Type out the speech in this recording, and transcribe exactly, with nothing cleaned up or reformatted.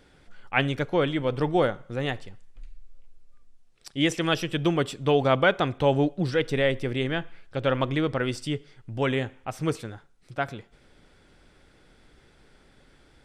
а не какое-либо другое занятие. И если вы начнете думать долго об этом, то вы уже теряете время, которое могли бы провести более осмысленно. Не так ли?